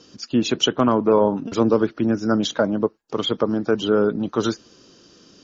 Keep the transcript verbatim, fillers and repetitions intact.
się przekonał do rządowych pieniędzy na mieszkanie, bo proszę pamiętać, że nie korzysta